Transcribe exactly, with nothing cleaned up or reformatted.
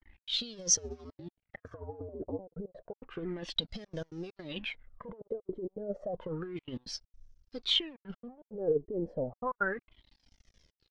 She is a woman, whose fortune must depend on marriage, could indulge in no such illusions. But sure, it might not have been so hard.